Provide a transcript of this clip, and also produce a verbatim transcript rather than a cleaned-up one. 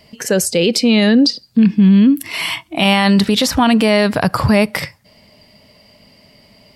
So stay tuned. Mm-hmm. And we just want to give a quick